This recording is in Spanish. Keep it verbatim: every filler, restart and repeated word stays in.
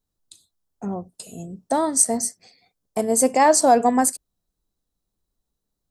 Ok, entonces, en ese caso, algo más